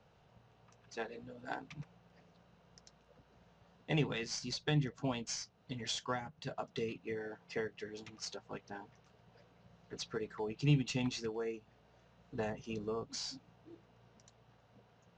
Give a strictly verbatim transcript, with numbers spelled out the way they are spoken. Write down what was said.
I didn't know that. Anyways, you spend your points in your scrap to update your characters and stuff like that. It's pretty cool. You can even change the way that he looks.